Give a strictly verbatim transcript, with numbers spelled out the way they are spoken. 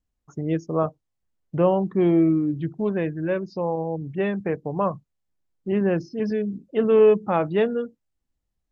enseigner cela. Donc, euh, du coup, les élèves sont bien performants. Ils, ils, ils parviennent